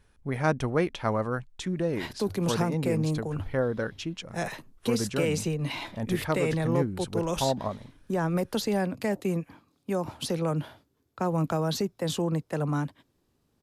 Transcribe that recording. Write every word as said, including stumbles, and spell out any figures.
We had to wait, however, two days for the Indians to prepare their chicha for the journey and to cover the canoes with palm awning. Ja me tosiaan käytiin jo silloin kauan kauan sitten suunnittelemaan